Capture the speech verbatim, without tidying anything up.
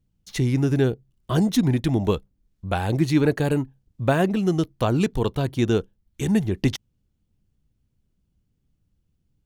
ചെയ്യുന്നതിന് അഞ്ച് മിനിറ്റ് മുമ്പ് ബാങ്ക് ജീവനക്കാരൻ ബാങ്കിൽ നിന്ന് തള്ളി പുറത്താക്കിയത് എന്നെ ഞെട്ടിച്ചു.